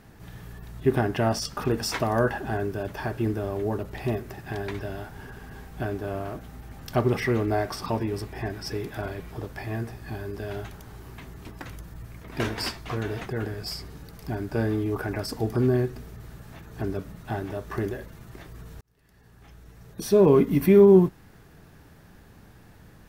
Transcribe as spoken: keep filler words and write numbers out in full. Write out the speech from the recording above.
you can just click start and uh, type in the word paint, and uh, and uh, I'm going to show you next how to use a paint. See, I put a paint, and uh, it's, there, it, there it is, and then you can just open it and uh, and uh, print it. So if you